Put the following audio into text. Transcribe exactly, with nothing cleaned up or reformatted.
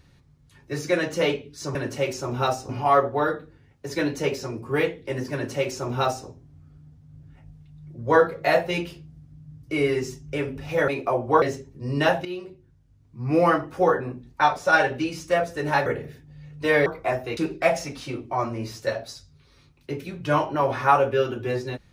This is going to take some, going to take some hustle, hard work. It's going to take some grit, and it's going to take some hustle. Work ethic is imperative. A work is nothing more important outside of these steps than having their work ethic to execute on these steps. If you don't know how to build a business,